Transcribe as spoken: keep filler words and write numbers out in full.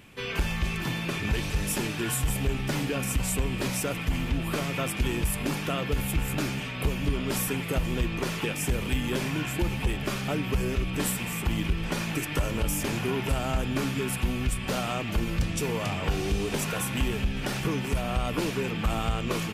De sus mentiras y sonrisas dibujadas, les gusta ver sufrir. Cuando no es en carne propia se ríen muy fuerte al verte sufrir. Te están haciendo daño y les gusta mucho. Ahora estás bien rodeado de hermanos.